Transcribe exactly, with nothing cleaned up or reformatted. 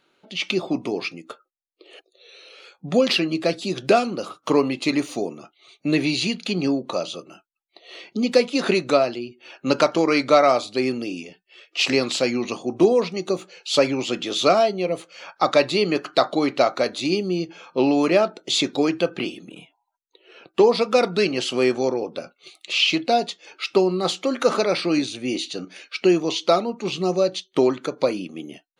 художник. Больше никаких данных, кроме телефона, на визитке не указано. Никаких регалий, на которые гораздо иные. Член Союза художников, Союза дизайнеров, академик такой-то академии, лауреат сякой-то премии. Тоже гордыня своего рода. Считать, что он настолько хорошо известен, что его станут узнавать только по имени.